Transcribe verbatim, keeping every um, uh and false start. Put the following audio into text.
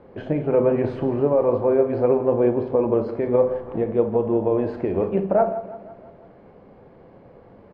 która będzie służyła rozwojowi zarówno województwa lubelskiego, jak i obwodu wołyńskiego. I pra...